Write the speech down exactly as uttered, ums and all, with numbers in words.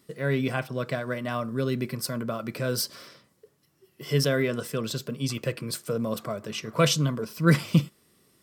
area you have to look at right now and really be concerned about, because his area of the field has just been easy pickings for the most part this year. Question number three.